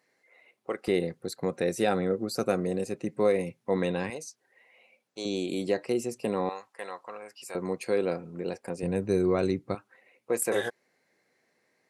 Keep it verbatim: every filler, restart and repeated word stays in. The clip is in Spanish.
porque pues como te decía, a mí me gusta también ese tipo de homenajes. Y, y ya que dices que no, que no conoces quizás mucho de, la- de las canciones de Dua Lipa, pues te Ajá.